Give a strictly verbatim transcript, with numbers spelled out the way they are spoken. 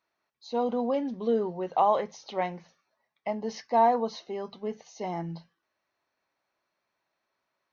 So the wind blew with all its strength, and the sky was filled with sand.